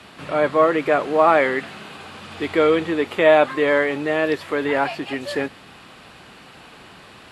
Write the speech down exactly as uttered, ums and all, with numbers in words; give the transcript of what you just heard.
I've already got wired that go into the cab there, and that is for the oxygen sensor.